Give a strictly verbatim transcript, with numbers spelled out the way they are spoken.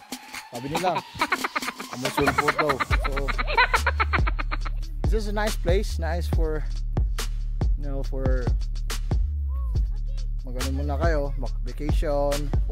Sabi nila, may sulfur daw. So this is a nice place, nice for, you know, for magano muna kayo, vacation.